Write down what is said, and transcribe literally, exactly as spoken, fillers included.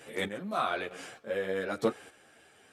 e nel male. Eh, la to-